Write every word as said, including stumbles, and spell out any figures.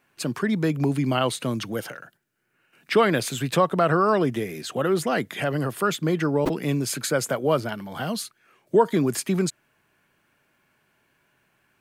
some pretty big movie milestones with her. Join us as we talk about her early days, what it was like having her first major role in the success that was Animal House, working with Steven